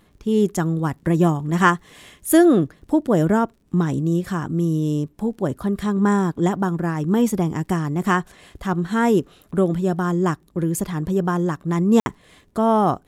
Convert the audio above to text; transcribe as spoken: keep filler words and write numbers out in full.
ที่จังหวัดระยองนะคะซึ่งผู้ป่วยรอบใหม่นี้ค่ะมีผู้ป่วยค่อนข้างมากและบางรายไม่แสดงอาการนะคะทำให้โรงพยาบาลหลักหรือสถานพยาบาลหลักนั้นเนี่ยก็